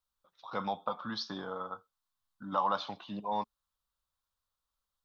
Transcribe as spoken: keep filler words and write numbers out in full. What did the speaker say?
Vraiment pas plus. Et euh, la relation client,